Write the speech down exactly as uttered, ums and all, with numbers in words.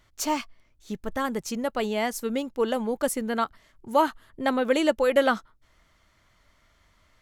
ச்சே, இப்பதான் அந்த சின்ன பையன் ஸ்விம்மிங் பூல்ல மூக்க சிந்துனான். வா நம்ம வெளில போயிடலாம்.